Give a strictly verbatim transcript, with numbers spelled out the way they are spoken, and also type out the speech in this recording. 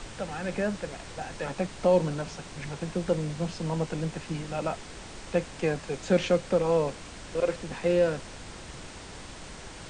انت معانا كده، انت لا انت محتاج تطور من نفسك، مش محتاج تفضل من نفس النمط اللي انت فيه، لا لا، محتاج تسيرش اكتر، اه تغير افتتاحيه